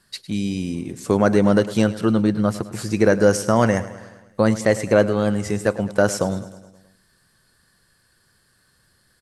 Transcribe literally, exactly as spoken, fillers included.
Acho que foi uma demanda que entrou no meio do nosso curso de graduação, né? Quando a gente está se graduando em ciência da computação.